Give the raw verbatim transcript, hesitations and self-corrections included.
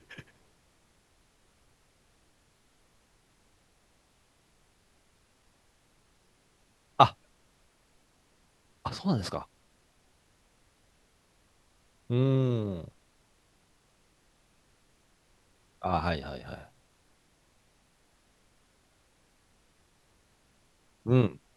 あ、あ、そうなんですか。うーん。あ、はいはいはい。うん。